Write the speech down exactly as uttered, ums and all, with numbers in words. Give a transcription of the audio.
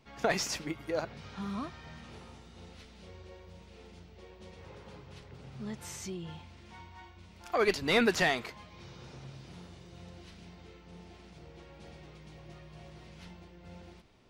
Nice to meet ya. Huh? Let's see. Oh, we get to name the tank.